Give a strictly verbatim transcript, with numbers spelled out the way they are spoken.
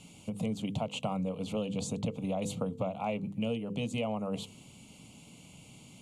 of things we touched on that was really just the tip of the iceberg. But I know you're busy. I want to respond